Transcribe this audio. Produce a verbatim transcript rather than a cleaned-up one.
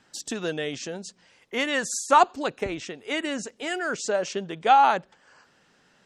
to the nations. It is supplication. It is intercession to God